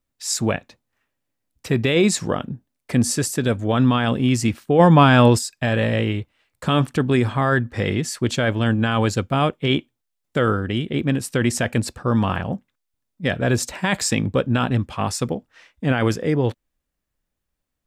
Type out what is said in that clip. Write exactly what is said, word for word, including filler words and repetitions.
sweat. Today's run consisted of one mile easy, four miles at a comfortably hard pace, which I've learned now is about eight thirty, eight minutes, thirty seconds per mile. Yeah, that is taxing, but not impossible. And I was able